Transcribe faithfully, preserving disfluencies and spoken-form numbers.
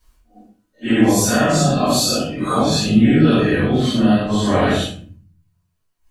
He was sad and upset because he knew that the old man was right.